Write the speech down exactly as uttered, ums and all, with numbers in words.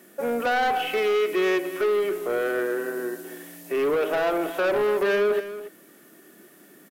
that she did prefer. He was handsome, brisk,